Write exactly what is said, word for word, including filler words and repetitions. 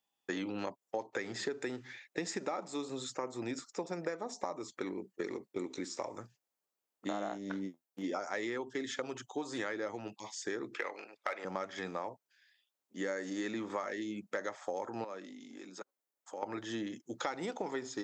Tem uma potência, tem, tem cidades hoje nos Estados Unidos que estão sendo devastadas pelo, pelo, pelo cristal, né? E, e aí é o que eles chamam de cozinhar. Ele arruma um parceiro, que é um carinha marginal, e aí ele vai, pega a fórmula, e eles a fórmula de... O carinha convence